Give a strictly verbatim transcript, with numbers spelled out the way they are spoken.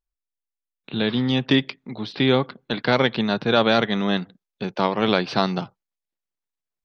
Lerinetik guztiok elkarrekin atera behar genuen, eta horrela izan da.